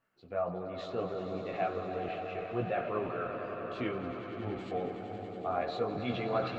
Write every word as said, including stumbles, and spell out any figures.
It's available, you still really need to have a relationship with that broker to move forward. Uh, so D J, you wanna take